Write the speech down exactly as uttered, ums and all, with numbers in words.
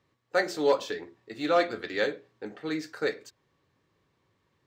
Thanks for watching. If you like the video, then please click